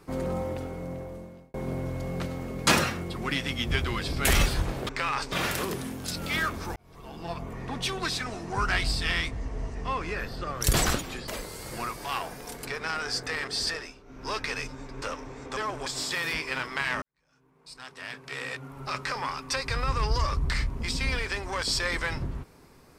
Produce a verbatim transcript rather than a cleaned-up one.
So what do you think he did to his face? Gosh, oh, scarecrow for the love. Don't you listen to a word I say? Oh yeah, sorry. You just want to follow. Getting out of this damn city. Look at it. The the city in America. It's not that bad. Oh, come on, take another look. You see anything worth saving?